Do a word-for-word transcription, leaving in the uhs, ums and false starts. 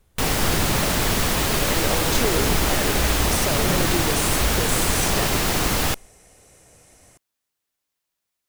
True. So I'm going to do this, this step.